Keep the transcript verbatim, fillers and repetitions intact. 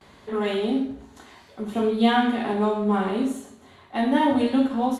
Rain from Young and Old Mice. And then we look also